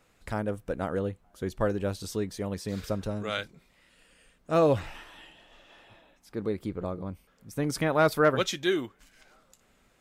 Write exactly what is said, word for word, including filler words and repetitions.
kind of, but not really. So he's part of the Justice League, so you only see him sometimes. Right. Oh, it's a good way to keep it all going. These things can't last forever. What you do?